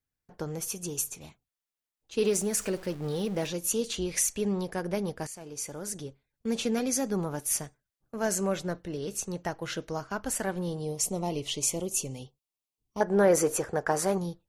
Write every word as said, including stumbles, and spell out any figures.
монотонности действия. Через несколько дней даже те, чьих спин никогда не касались розги, начинали задумываться. Возможно, плеть не так уж и плоха по сравнению с навалившейся рутиной. Одно из этих наказаний